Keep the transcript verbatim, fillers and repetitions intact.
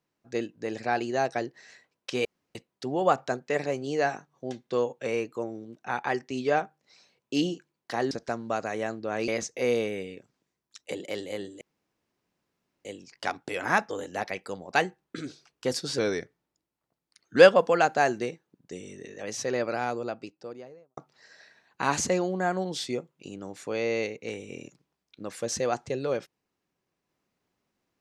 del, del Rally Dakar, que estuvo bastante reñida junto eh, con Artilla y Carlos. Están batallando ahí. Es eh, el, el, el, el campeonato del Dakar como tal. ¿Qué sucede? Luego por la tarde de, de, de haber celebrado las victorias y demás, hacen un anuncio y no fue, eh, no fue Sebastián Loeb.